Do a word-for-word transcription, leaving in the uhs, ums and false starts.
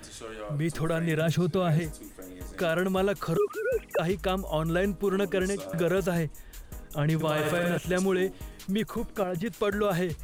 मी थोडा निराश होतो आहे, कारण मला खरोखर काही काम ऑनलाईन पूर्ण करण्याची गरज आहे आणि वायफाय नसल्यामुळे मी खूप काळजीत पडलो आहे.